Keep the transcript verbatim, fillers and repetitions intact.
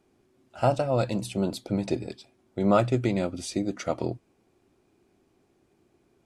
Had our instruments permitted it, we might have been able to see the trouble.